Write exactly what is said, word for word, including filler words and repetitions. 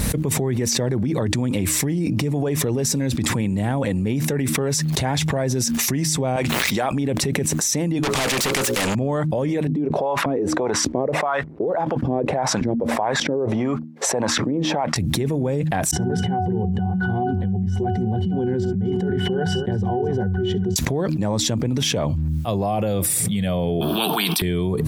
Before we get started, we are doing a free giveaway for listeners between now and May thirty-first. Cash prizes, free swag, yacht meetup tickets, San Diego Padres tickets, and more. All you got to do to qualify is go to Spotify or Apple Podcasts and drop a five-star review. Send a screenshot to giveaway at service capital dot com, and we'll be selecting lucky winners May thirty-first. As always, I appreciate the support. Now let's jump into the show. A lot of, you know, what we do